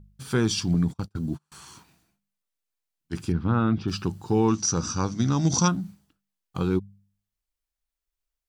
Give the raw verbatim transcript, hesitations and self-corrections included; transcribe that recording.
נפש ומנוחת הגוף. וכיוון שיש לו כל צרכיו מן המוכן, הרי